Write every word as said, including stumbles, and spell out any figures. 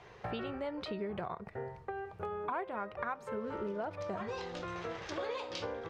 feeding them to your dog. Our dog absolutely loved them.